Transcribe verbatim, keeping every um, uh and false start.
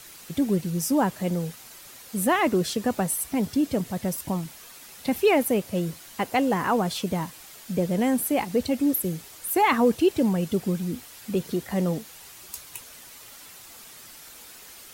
Maiduguri zuwa Kano. Za a doshi gabas kan titin Fataskum. Tafiyar zai kai aƙalla awa shida. Daga nan sai a bi ta Dutse, sai a hau titin Maiduguri da ke Kano.